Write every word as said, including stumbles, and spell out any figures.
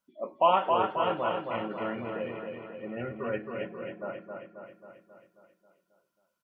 A pot or a time-lapse camera during the day, and infrared camera at night.